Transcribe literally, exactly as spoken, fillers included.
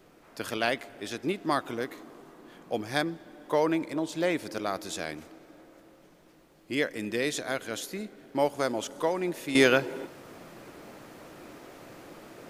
Tegelijk is het niet makkelijk om hem koning in ons leven te laten zijn. Hier in deze Eucharistie mogen we hem als koning vieren